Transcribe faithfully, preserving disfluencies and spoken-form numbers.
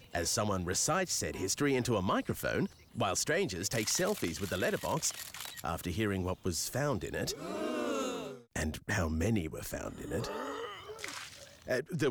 as someone recites said history into a microphone while strangers take selfies with the letterbox after hearing what was found in it and how many were found in it. Uh, the